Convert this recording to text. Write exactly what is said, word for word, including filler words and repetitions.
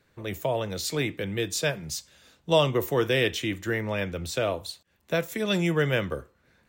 falling asleep in mid-sentence, long before they achieve dreamland themselves. That feeling you remember.